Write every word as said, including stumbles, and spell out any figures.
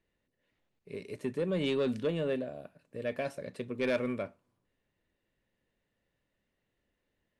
eh, este tema y llegó el dueño de la, de la casa, ¿cachai? Porque era arrendada.